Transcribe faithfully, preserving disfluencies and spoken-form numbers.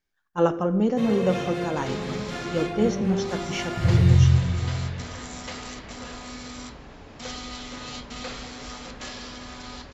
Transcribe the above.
A la palmera no li deu faltar l'aigua i el test no està pixat per gust.